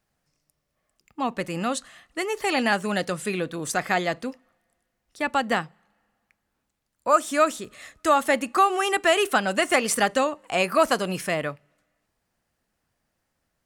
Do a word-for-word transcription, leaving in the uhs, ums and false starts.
Μα ο πετεινός δεν ήθελε να δούνε τον φίλο του στα χάλια του και απαντά: «Όχι, όχι, το αφεντικό μου είναι περήφανο, δεν θέλει στρατό, εγώ θα τον υφέρω».